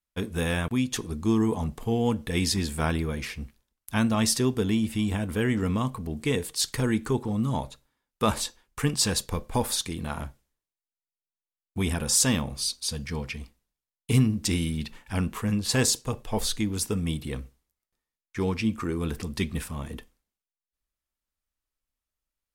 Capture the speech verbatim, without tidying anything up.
Out there we took the Guru on poor Daisy's valuation, and I still believe he had very remarkable gifts, curry cook or not. But Princess Popovsky now..." "We had a seance," said Georgie. "Indeed, and Princess Popovsky was the medium." Georgie grew a little dignified.